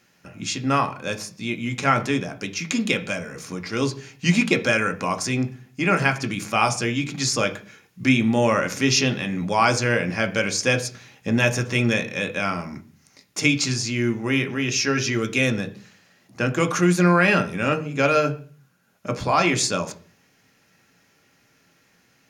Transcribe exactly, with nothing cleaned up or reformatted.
You should not. That's you, you can't do that. But you can get better at foot drills. You could get better at boxing. You don't have to be faster. You can just like be more efficient and wiser and have better steps. And that's a thing that um, teaches you, re- reassures you again that don't go cruising around. You know, you gotta apply yourself.